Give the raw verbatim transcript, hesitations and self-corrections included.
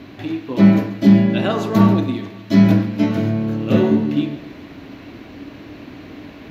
People, the hell's wrong with you?